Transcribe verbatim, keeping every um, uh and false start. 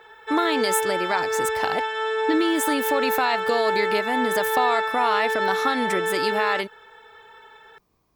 Minus Lady Rox's cut, the measly forty-five gold you're given is a far cry from the hundreds that you had in...